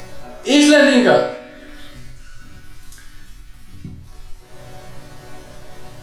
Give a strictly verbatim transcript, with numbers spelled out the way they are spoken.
Íslendingar,